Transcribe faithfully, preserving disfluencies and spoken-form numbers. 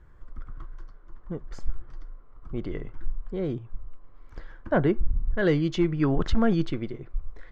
Oops. Video. Yay. That'll do. Hello YouTube, you're watching my YouTube video.